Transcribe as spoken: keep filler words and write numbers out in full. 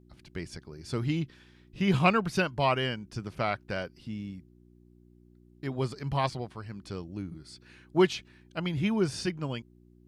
basically. So he he one hundred percent bought into the fact that he it was impossible for him to lose, which, I mean, he was signaling